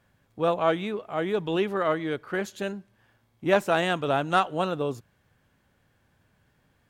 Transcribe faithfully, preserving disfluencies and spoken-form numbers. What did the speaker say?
Well, are you are you a believer? Are you a Christian? Yes, I am, but I'm not one of those.